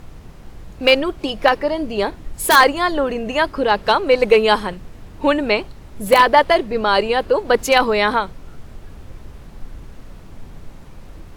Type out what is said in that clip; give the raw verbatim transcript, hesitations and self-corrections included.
ਮੈਨੂੰ ਟੀਕਾਕਰਨ ਦੀਆਂ ਸਾਰੀਆਂ ਲੋੜੀਂਦੀਆਂ ਖੁਰਾਕਾਂ ਮਿਲ ਗਈਆਂ ਹਨ। ਹੁਣ ਮੈਂ ਜ਼ਿਆਦਾਤਰ ਬਿਮਾਰੀਆਂ ਤੋਂ ਬਚਿਆ ਹੋਇਆ ਹਾਂ।